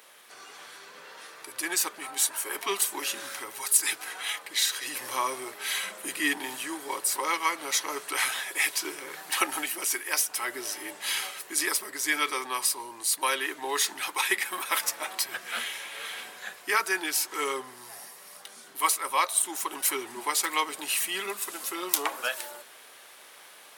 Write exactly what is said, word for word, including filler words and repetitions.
Der Dennis hat mich ein bisschen veräppelt, wo ich ihm per WhatsApp geschrieben habe, wir gehen in Jura zwei rein. Da schreibt er, er hätte noch nicht mal den ersten Teil gesehen. Bis ich erst mal gesehen hat, dass er noch so ein Smiley-Emotion dabei gemacht hatte. Ja, Dennis, ähm, was erwartest du von dem Film? Du weißt ja, glaube ich, nicht viel von dem Film, ne?